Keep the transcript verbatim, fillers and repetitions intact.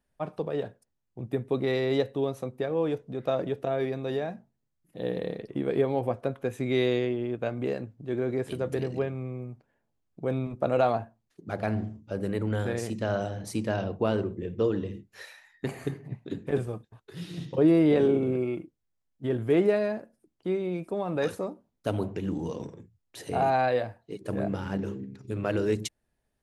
Parto para allá. Un tiempo que ella estuvo en Santiago, yo, yo, estaba, yo estaba viviendo allá, eh, iba- íbamos bastante, así que también, yo creo que ese también es Entrete. buen, buen panorama. Bacán, para tener una Sí, cita, cita cuádruple, doble. eso. Oye, ¿y Uh, el, y el Bella, ¿qué, cómo anda oh, eso? está muy peludo, sí, Ah, ya, está muy ya. malo, está muy malo. De hecho,